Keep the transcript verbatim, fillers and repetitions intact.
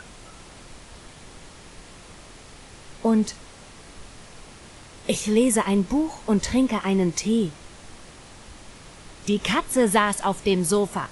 Und ich lese ein Buch und trinke einen Tee. Die Katze saß auf dem Sofa.